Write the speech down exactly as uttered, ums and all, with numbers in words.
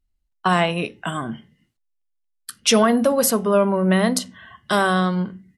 I um, joined the whistleblower movement. Um,